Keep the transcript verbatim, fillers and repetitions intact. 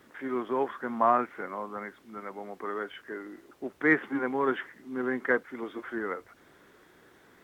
filozofske malce, no, da, ne, da ne bomo preveč, ker v pesmi ne moreš ne vem kaj filozofirati.